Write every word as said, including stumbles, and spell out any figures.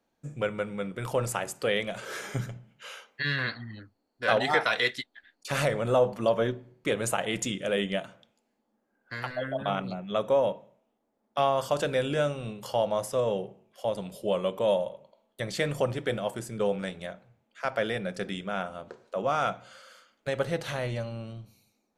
เหมือนเหมือนเหมือนเป็นคนสายสเตรงอ่ะ อืมอืมเดี๋ยวแต่ว่าอันนี้คือสายเอจิใช่เหมือนเราเราไปเปลี่ยนเป็นสายเอจิอะไรอย่างเงี้ยอือะไรประมาณนั้นมแล้วก็เออเขาจะเน้นเรื่อง core muscle พอสมควรแล้วก็อย่างเช่นคนที่เป็น office syndrome อะไรอย่างเงี้ยถ้าไปเล่นน่ะจะดีมากครับแต่ว่าในประเทศไทยยัง